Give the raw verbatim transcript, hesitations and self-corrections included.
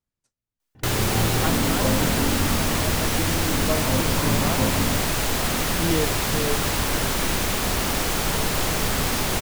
Y este